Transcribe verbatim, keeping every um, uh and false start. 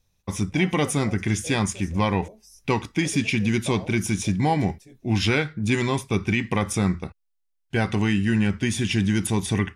двадцать три процента крестьянских дворов, то к тысяча девятьсот тридцать седьмому уже девяносто три процента. пятого июня тысяча девятьсот сорок